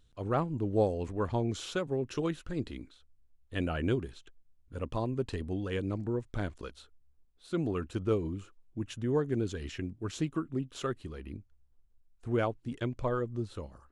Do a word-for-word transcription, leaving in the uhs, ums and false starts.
Around the walls were hung several choice paintings, and I noticed that upon the table lay a number of pamphlets, similar to those which the organization were secretly circulating throughout the empire of the Tsar.